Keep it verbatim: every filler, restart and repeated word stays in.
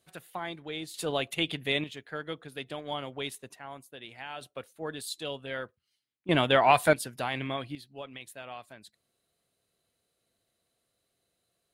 to find ways to like take advantage of Kurgo because they don't want to waste the talents that he has. But Ford is still their, you know, their offensive dynamo. He's what makes that offense.